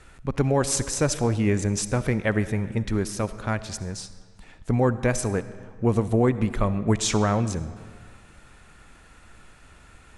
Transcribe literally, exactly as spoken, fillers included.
But the more successful he is in stuffing everything into his self-consciousness, the more desolate will the void become which surrounds him.